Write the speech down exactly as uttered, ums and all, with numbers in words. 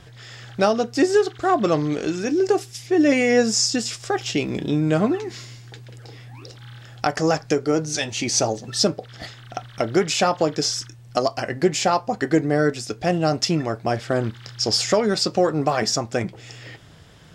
Now that this is a problem, the little filly is just fretching, you know? I collect the goods and she sells them. Simple. A good shop like this, a, a good shop like a good marriage is dependent on teamwork, my friend. So show your support and buy something.